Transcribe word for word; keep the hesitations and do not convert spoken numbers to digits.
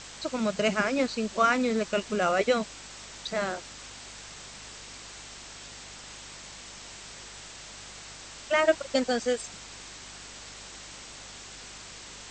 Eso como tres años, cinco años, le calculaba yo. O sea, claro, porque entonces